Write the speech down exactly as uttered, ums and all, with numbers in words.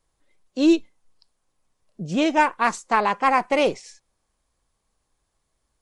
y llega hasta la cara tres.